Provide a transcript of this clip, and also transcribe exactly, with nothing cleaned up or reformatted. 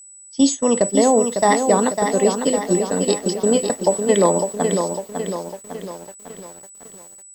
Siis sulgeb Leo ukse ja annab ta turistile küüsongi, mis kinnitab kohvri loovutamist.